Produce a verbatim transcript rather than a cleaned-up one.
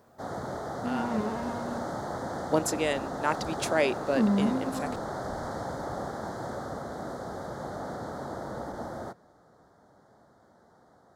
uh, once again, not to be trite, but mm-hmm. in, in fact,